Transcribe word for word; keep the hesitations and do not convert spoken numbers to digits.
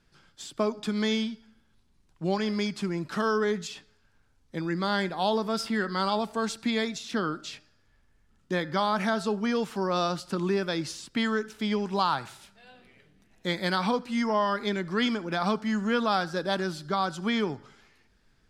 spoke to me, wanting me to encourage and remind all of us here at Mount Olive First P H Church that God has a will for us to live a Spirit-filled life. And, and I hope you are in agreement with that. I hope you realize that that is God's will.